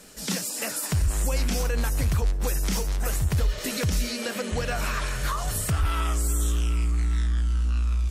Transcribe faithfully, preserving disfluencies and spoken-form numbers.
Just that's way more than I can cope with. Hopeless, dope D M D, living with a